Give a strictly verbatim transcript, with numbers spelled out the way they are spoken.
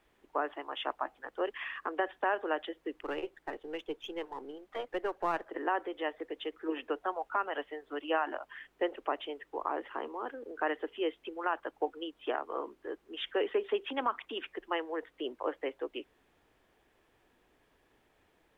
cu Alzheimer și aparținători. Am dat startul acestui proiect, care se numește Ține-mă minte. Pe de o parte, la D G A S P C Cluj dotăm o cameră senzorială pentru pacienți cu Alzheimer, în care să fie stimulată cogniția, mișcări, să-i, să-i ținem activi cât mai mult timp. Ăsta este obiectul.